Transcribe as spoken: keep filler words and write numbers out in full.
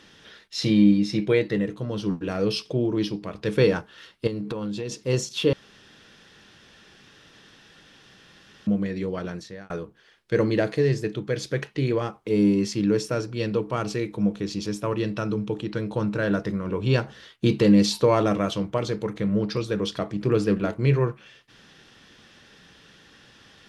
sí, sí puede tener como su lado oscuro y su parte fea. Entonces es chévere, como medio balanceado. Pero mira que desde tu perspectiva, eh, sí lo estás viendo, parce, como que sí se está orientando un poquito en contra de la tecnología y tenés toda la razón, parce, porque muchos de los capítulos de Black Mirror